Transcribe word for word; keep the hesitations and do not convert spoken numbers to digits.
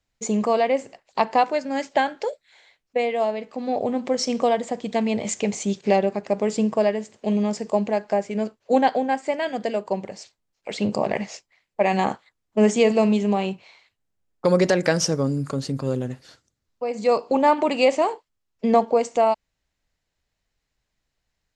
cinco dólares. Acá pues no es tanto, pero a ver, como uno por cinco dólares aquí también, es que sí, claro, que acá por cinco dólares uno no se compra casi, no, una, una cena no te lo compras por cinco dólares, para nada. Entonces sí es lo mismo ahí. ¿Cómo que te alcanza con, con cinco dólares? Pues yo, una hamburguesa no cuesta